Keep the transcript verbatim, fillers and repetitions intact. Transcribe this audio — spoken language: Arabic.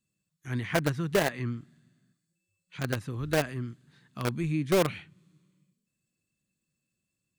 يعني حدثه دائم حدثه دائم أو به جرح